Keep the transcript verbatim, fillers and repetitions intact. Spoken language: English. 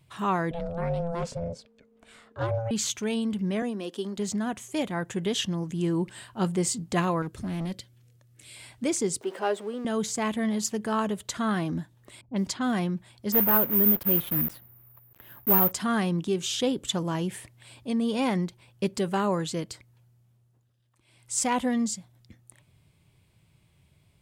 hard in learning lessons. Unrestrained merrymaking does not fit our traditional view of this dour planet. This is because we know Saturn is the god of time, and time is about limitations. While time gives shape to life, in the end it devours it. Saturn's